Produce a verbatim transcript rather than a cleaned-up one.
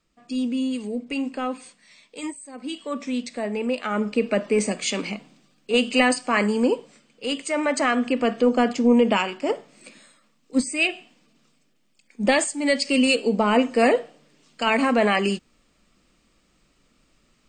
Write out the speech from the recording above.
TB, whooping cough, इन सभी को treat करने में आम के पत्ते सक्षम है। एक गिलास पानी में एक चम्मच आम के पत्तों का चूर्ण डालकर उसे दस मिनट के लिए उबाल कर काढ़ा बना लीजिए।